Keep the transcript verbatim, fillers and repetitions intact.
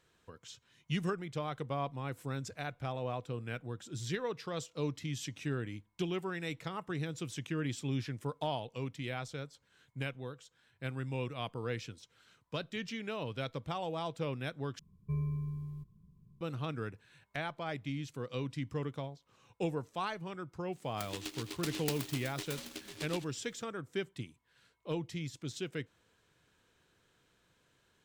You've heard me talk about my friends at Palo Alto Networks, Zero Trust O T Security, delivering a comprehensive security solution for all O T assets, networks, and remote operations. But did you know that the Palo Alto Networks seven hundred app I Ds for O T protocols, over five hundred profiles for critical O T assets, and over six hundred fifty O T-specific